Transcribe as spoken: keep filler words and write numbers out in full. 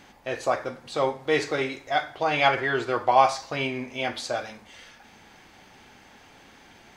It's like the, so basically playing out of here is their Boss Clean amp setting.